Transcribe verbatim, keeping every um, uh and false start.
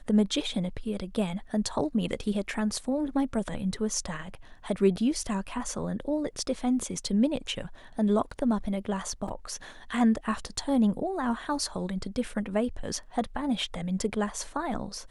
the magician appeared again and told me that he had transformed my brother into a stag, had reduced our castle and all its defences to miniature and locked them up in a glass box, and, after turning all our household into different vapours, had banished them into glass phials.